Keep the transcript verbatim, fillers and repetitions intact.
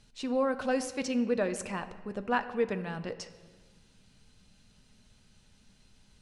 She wore a close-fitting widow's cap with a black ribbon round it.